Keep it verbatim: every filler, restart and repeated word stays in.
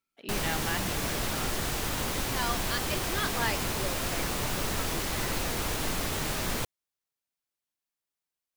You know, my humor is not No, uh, it's not like Will Ferrell, it's not hilarious.